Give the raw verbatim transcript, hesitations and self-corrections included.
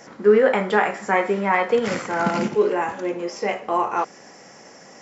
Do you enjoy exercising? Yeah, I think it's uh, good lah when you sweat all out.